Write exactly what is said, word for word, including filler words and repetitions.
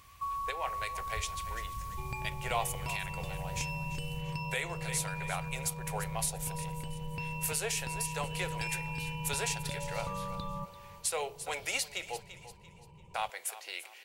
They wanted to make their patients breathe and get off of mechanical ventilation. They were concerned about inspiratory muscle fatigue. Physicians don't give nutrients. Physicians give drugs. So when these people stopping fatigue,